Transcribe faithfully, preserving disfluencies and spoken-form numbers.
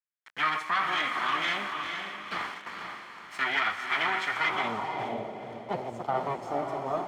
No, it's probably Kanye. So yes, I know what you're thinking. Starbucks into what?